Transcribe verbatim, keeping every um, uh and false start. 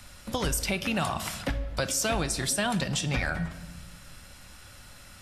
is taking off, but so is your sound engineer.